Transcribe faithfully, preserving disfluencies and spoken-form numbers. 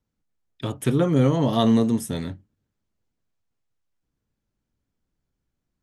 Hatırlamıyorum ama anladım seni.